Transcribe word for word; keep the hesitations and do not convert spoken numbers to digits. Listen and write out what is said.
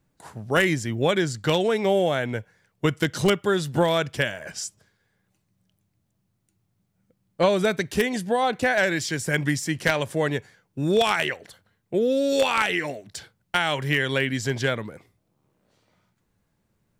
crazy. What is going on with the Clippers broadcast? Oh, is that the Kings broadcast? It's just N B C California. Wild, wild out here, ladies and gentlemen.